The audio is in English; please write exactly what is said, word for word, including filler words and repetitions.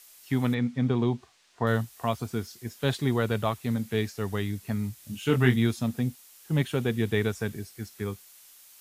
human in, in the loop for processes, especially where they're document based or where you can and should review something to make sure that your data set is, is built